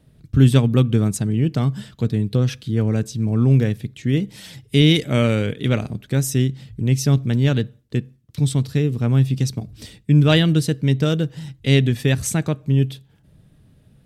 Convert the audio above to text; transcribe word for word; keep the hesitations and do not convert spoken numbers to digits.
plusieurs blocs de vingt-cinq minutes, hein, quand tu as une tâche qui est relativement longue à effectuer. Et, euh, et voilà, en tout cas, c'est une excellente manière d'être, d'être concentré vraiment efficacement. Une variante de cette méthode est de faire cinquante minutes